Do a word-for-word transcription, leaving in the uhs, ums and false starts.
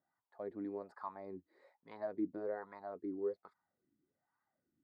twenty twenty-one's coming. May not be better, may not be worse, but